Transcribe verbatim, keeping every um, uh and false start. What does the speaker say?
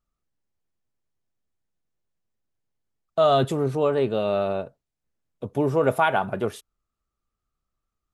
呃，就是说这个，呃不是说这发展吧，就是